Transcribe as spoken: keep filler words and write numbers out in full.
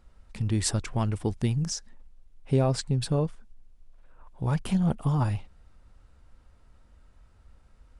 can do such wonderful things, he asked himself. Why cannot I?